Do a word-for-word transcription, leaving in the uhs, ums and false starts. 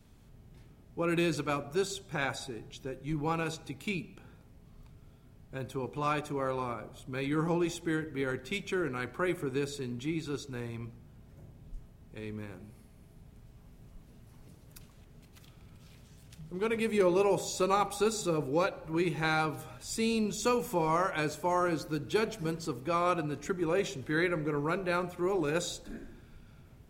what it is about this passage that you want us to keep and to apply to our lives. May your Holy Spirit be our teacher, and I pray for this in Jesus' name. Amen. I'm going to give you a little synopsis of what we have seen so far as far as the judgments of God in the tribulation period. I'm going to run down through a list.